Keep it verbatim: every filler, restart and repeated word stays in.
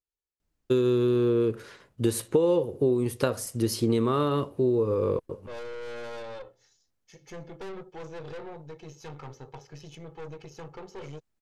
de, de sport ou une star de cinéma ou euh, Euh, tu, tu ne peux pas me poser vraiment des questions comme ça, parce que si tu me poses des questions comme ça, je